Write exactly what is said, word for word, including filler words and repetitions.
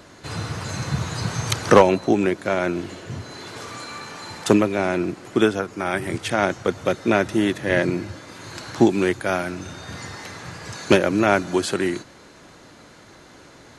รองผู้อำนวยการสำนักงานพุทธศาสนาแห่งชาติปฏิบัติหน้าที่แทนผู้อำนวยการในอำนาจบุษรี